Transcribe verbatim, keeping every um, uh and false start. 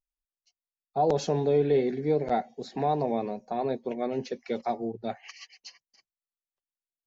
Ал ошондой эле Эльвира Усманованы тааный турганын четке кагууда.